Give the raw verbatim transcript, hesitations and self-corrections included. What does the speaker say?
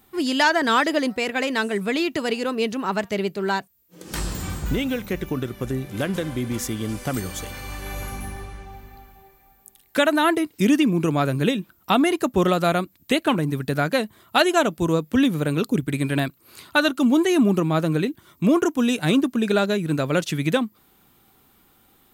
இல்லாத நாடுகளின் பெயர்களை நாங்கள் வெளியிட்டு வருகிறோம் என்றும் அவர் தெரிவித்துள்ளார். நீங்கள் கேட்டுக்கொண்டிருப்பது லண்டன் பிபிசியின் தமிழோசை. கடந்த ஆண்டின் இறுதி மூன்று மாதங்களில் அமெரிக்க பொருளாதாரம் தேக்கமடைந்து விட்டதாக அதிகாரப்பூர்வ புள்ளி விவரங்கள் குறிப்பிடுகின்றன. அதற்கு முந்தைய மூன்று மாதங்களில் மூன்று புள்ளி ஐந்து புள்ளிகளாக இருந்த வளர்ச்சி விகிதம்